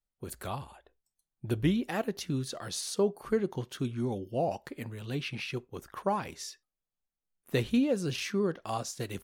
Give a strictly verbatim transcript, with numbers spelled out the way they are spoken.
with God. The Beatitudes are so critical to your walk in relationship with Christ that He has assured us that if